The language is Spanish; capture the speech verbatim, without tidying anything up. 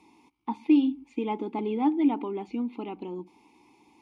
Así, si la totalidad de la población fuera productiva